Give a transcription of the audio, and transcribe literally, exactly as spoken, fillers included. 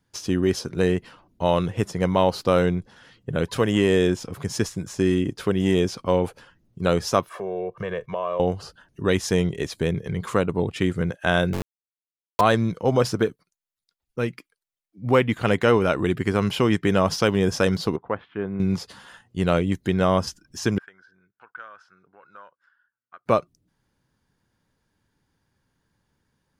to you recently on hitting a milestone, you know, twenty years of consistency, twenty years of, you know, sub four minute miles racing. It's been an incredible achievement. And I'm almost a bit like, where do you kind of go with that really? Because I'm sure you've been asked so many of the same sort of questions, you know, you've been asked similar things in podcasts and whatnot, but